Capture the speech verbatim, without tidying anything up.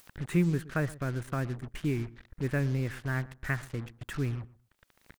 The tomb was close by the side of the pew, with only a flagged passage between.